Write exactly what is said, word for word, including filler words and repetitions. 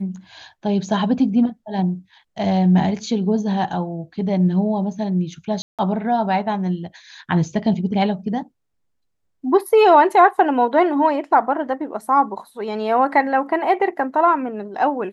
مم. طيب صاحبتك دي مثلا آه، ما قالتش لجوزها او كده ان هو مثلا يشوف لها شقه بره بعيد عن ال... عن السكن في بيت العيله وكده؟ بصي، هو انت عارفه ان موضوع ان هو يطلع بره ده بيبقى صعب، خصوصا يعني هو كان لو كان قادر كان طلع من الاول.